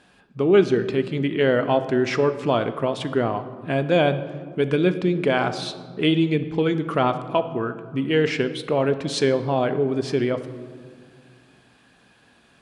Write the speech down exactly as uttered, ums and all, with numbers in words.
The Wizard taking the air after a short flight across the ground, and then, with the lifting gas aiding in pulling the craft upward, the airship started to sail high over the city of